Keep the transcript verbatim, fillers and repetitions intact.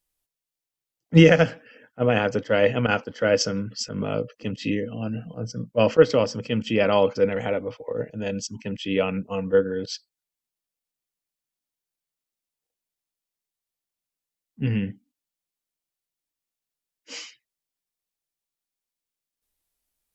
Yeah, I might have to try. I'm gonna have to try some some uh, kimchi on on some. Well, first of all, some kimchi at all because I never had it before, and then some kimchi on on burgers. Hmm.